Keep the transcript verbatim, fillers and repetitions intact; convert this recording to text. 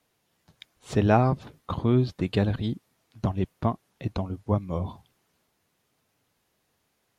Ces larves creusent des galeries dans les pins et dans le bois mort.